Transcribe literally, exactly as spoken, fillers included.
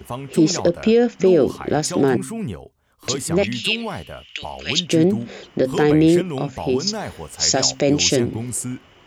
His appeal failed last month. Next, to question the timing of his suspension.